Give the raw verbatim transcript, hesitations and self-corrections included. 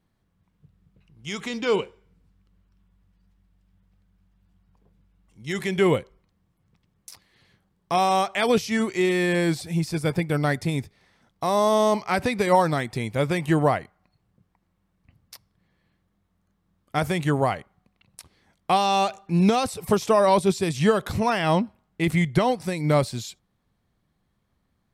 You can do it. You can do it. Uh, L S U is, he says, I think they're nineteenth. Um, I think they are nineteenth. I think you're right. I think you're right. Uh, Nuss, for starter, also says, you're a clown if you don't think Nuss is